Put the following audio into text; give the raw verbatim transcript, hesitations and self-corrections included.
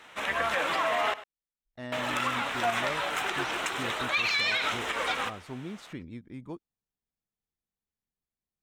And the next is creating for self-growth. Uh, so mainstream, you, you go